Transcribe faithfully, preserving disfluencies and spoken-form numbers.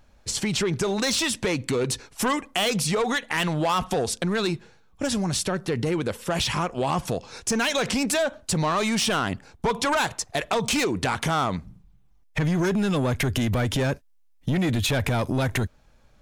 It's featuring delicious baked goods, fruit, eggs, yogurt, and waffles. And really, who doesn't want to start their day with a fresh, hot waffle? Tonight, La Quinta, tomorrow you shine. Book direct at L Q dot com. Have you ridden an electric e-bike yet? You need to check out Electric.